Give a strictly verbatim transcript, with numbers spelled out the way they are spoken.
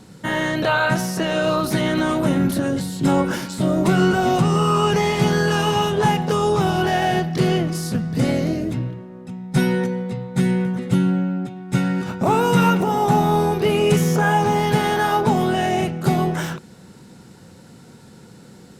And ourselves in the winter snow, so alone in love like the world had disappeared. Oh, I won't be silent and I won't let go.